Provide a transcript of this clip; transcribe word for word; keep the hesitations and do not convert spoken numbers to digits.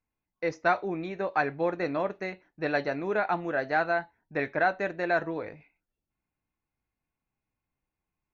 Está unido al borde norte de la llanura amurallada del cráter de La Rue.